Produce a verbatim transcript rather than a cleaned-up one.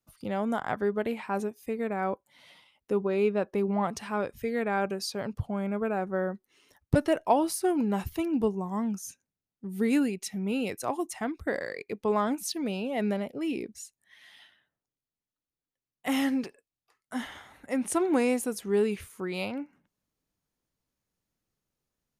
You know, not everybody has it figured out the way that they want to have it figured out at a certain point or whatever, but that also nothing belongs really to me. It's all temporary. It belongs to me and then it leaves. And in some ways, that's really freeing.